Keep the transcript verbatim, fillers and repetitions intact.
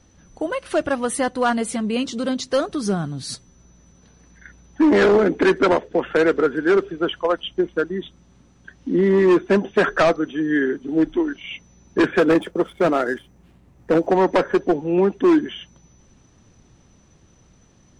Como é que foi para você atuar nesse ambiente durante tantos anos? Sim, eu entrei pela Força Aérea Brasileira, fiz a escola de especialista e sempre cercado de, de muitos excelentes profissionais. Então, como eu passei por muitos